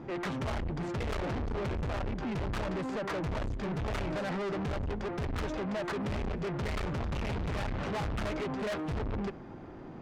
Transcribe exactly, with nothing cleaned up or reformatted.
It was black and still, so it probably be the one that set the Western fame. And I heard him left it with the crystal method, name of the game. Came back, rock, make it death, flipping the